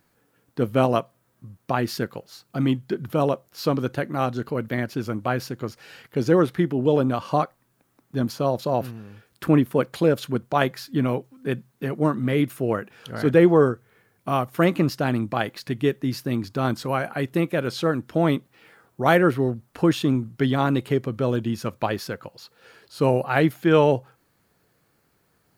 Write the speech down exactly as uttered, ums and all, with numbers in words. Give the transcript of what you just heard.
develop bicycles. I mean, d- develop some of the technological advances in bicycles, because there was people willing to huck themselves off mm. twenty foot cliffs with bikes, you know, that, that weren't made for it. Right. So they were uh, Frankensteining bikes to get these things done. So I, I think at a certain point, riders were pushing beyond the capabilities of bicycles. So I feel